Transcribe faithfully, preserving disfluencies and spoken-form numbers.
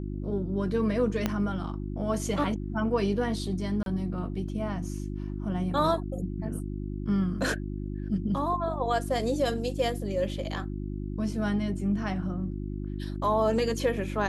我我就没有追他们了。我喜还喜欢过一段时间的那个 B T S， 后来也没有追了。嗯，哦，哇塞，你喜欢 B T S 里的谁啊？我喜欢那个金泰亨。哦，那个确实帅。